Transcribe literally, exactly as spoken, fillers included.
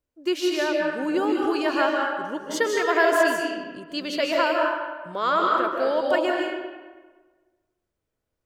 उद्दिश्य भूयो भूयः रुक्षं व्यवहरसि इति विषयः मां प्रकोपयति।